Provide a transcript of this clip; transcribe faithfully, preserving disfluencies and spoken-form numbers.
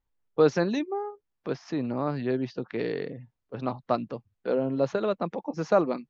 Pues en Lima, pues sí, ¿no? Yo he visto que, pues no, tanto, pero en la selva tampoco se salvan.